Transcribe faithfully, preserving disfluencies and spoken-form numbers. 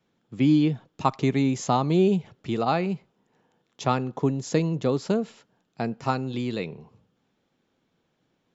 V Pakirisamy Pillai, Chan Khun Sing Joseph and Tan Lee Leng.